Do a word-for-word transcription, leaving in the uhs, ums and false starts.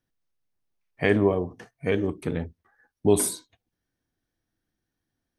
حلو أوي، حلو الكلام. بص،